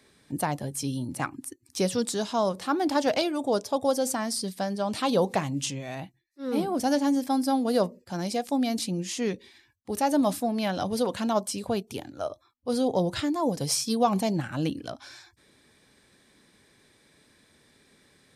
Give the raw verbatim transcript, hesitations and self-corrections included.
在的基因这样子。结束之后他们他觉得诶如果透过这三十分钟他有感觉，嗯，诶我在这三十分钟我有可能一些负面情绪不再这么负面了，或是我看到机会点了，或是我看到我的希望在哪里了。